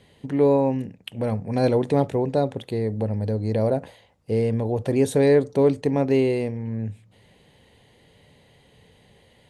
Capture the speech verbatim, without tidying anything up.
ejemplo, bueno, una de las últimas preguntas, porque bueno, me tengo que ir ahora. Eh, me gustaría saber todo el tema de, mm,